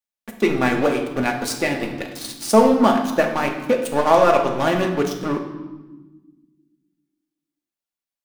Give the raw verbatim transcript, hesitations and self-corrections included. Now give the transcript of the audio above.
lifting my weight when at the standing desk, so much that my hips were all out of alignment, which threw